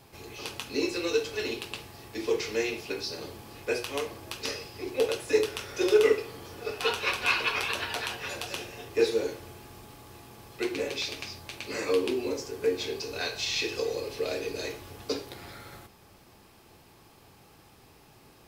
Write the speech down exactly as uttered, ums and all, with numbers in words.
Needs another twenty before Tremaine flips out. Best part? What's it? Delivered. Guess where? Brick Mansions. Now, who wants to venture into that shithole on a Friday night?